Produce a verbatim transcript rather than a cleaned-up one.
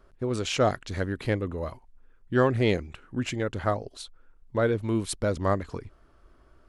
It was a shock to have your candle go out. Your own hand, reaching out to Howells, might have moved spasmodically.